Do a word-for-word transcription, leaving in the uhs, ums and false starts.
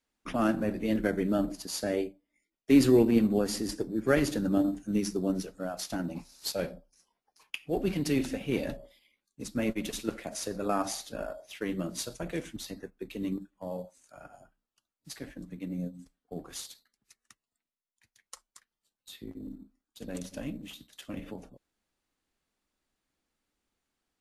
client maybe at the end of every month to say, these are all the invoices that we've raised in the month, and these are the ones that are outstanding. So what we can do for here is maybe just look at, say, the last uh, three months. So if I go from, say, the beginning of, uh, let's go from the beginning of August to today's date, which is the twenty-fourth of